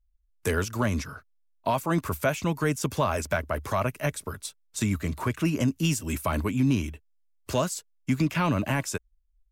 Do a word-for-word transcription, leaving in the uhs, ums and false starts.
There's Grainger, offering professional-grade supplies backed by product experts so you can quickly and easily find what you need. Plus, you can count on access